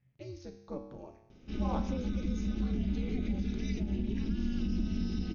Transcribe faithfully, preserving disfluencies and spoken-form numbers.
He's a good boy. What?